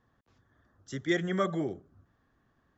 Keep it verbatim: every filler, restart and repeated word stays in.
Теперь не могу.